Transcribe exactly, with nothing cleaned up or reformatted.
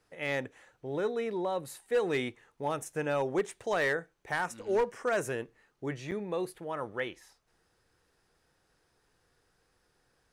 And Lily Loves Philly wants to know which player, past mm. or present, would you most want to race?